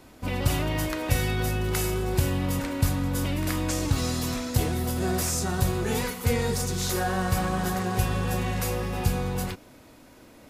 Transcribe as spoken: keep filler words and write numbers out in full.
sun refused to shine.